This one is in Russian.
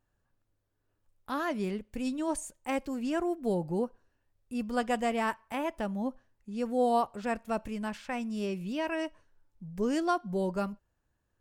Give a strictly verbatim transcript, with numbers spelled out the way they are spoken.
Авель принес эту веру Богу, и благодаря этому его жертвоприношение веры было Богом